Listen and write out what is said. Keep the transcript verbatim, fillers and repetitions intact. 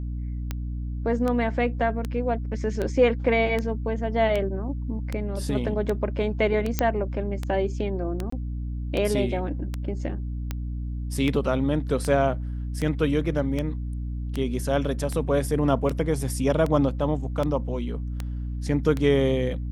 pues no me afecta porque igual, pues eso, si él cree eso, pues allá él, ¿no? Como que no, no Sí, tengo yo por qué interiorizar lo que él me está diciendo, ¿no? Él, ella, sí, bueno, quien sea. sí, totalmente. O sea, siento yo que también que quizás el rechazo puede ser una puerta que se cierra cuando estamos buscando apoyo. Siento que